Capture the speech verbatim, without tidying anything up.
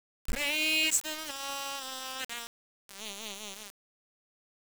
Praise the Lord.